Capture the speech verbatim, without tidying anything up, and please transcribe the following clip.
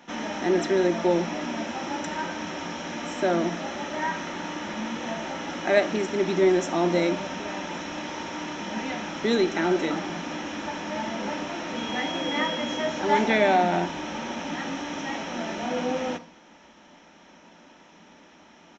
and it's really cool. So I bet he's going to be doing this all day. Really talented. I wonder, uh,